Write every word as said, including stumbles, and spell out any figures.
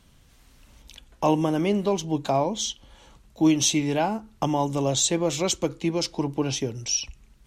El manament dels vocals coincidirà amb el de les seves respectives corporacions.